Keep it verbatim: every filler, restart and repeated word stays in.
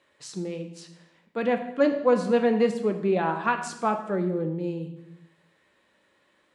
mates. But if Flint was living, this would be a hot spot for you and me.